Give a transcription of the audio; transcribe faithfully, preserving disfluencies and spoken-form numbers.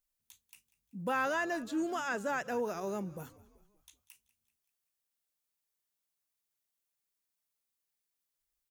Ba ranar Juma'a za a ɗaura auren ba.